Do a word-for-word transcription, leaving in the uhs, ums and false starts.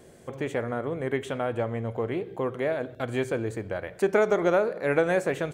ಮೂರ್ತಿ ಶರಣರು ನಿರೀಕ್ಷಣಾ ಜಾಮೀನು ಕೋರಿ ಕೋರ್ಟ್ಗೆ ಅರ್ಜಿ ಸಲ್ಲಿಸಿದ್ದಾರೆ. ಚಿತ್ರದುರ್ಗದ ಎರಡನೇ ಸೆಷನ್ಸ್